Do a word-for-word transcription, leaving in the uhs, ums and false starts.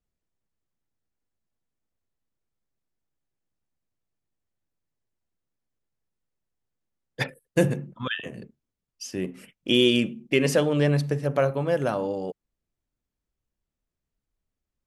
Hombre, sí. ¿Y tienes algún día en especial para comerla o...?